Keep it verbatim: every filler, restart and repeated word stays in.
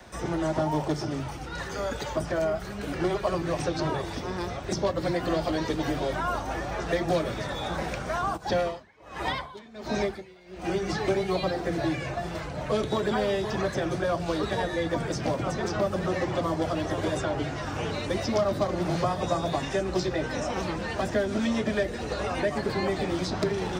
sama naataango coach nii parce que loolu olof di wax chaque jour rek. sport dafa nekk loo xamante ni bii moom day boole. ca bëri na fu nekk nii nit ñi bëri ñoo xamante ni bii heure boo demee ci médecin lu mu lay wax mooy fexeel ngay def sport parce que sport dafa doon médicament boo xamante ni instant bi dañ ci war a farlu bu baax a baax a baax kenn ku si nekk. parce que lu nit ñi di lekk lekk bi fu mu nekk nii yu si bëri